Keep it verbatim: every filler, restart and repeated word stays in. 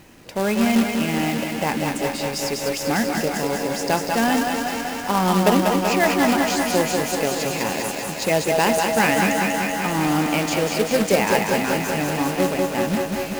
Torian, and that means like she's super smart, gets all of her stuff done. Um, but I'm not sure how much social skill she has. She has a best friend, um, and she lives with her dad, but he's no longer with them.